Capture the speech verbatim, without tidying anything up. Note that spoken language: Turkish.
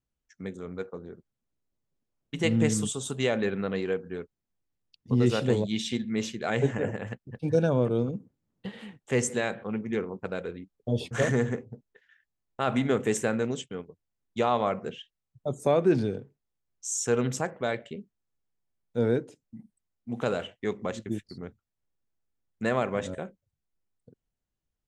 düşünmek zorunda kalıyorum. Bir tek pesto Hmm, sosu diğerlerinden ayırabiliyorum. O da yeşil zaten olan. yeşil meşil. Peki Aynen. içinde ne var onun? Fesleğen onu biliyorum o kadar da değil. Başka? Ha bilmiyorum fesleğenden oluşmuyor mu? Yağ vardır. Ha, sadece. Sarımsak belki. Evet. Bu kadar. Yok başka bir fikrim yok. Ne var başka?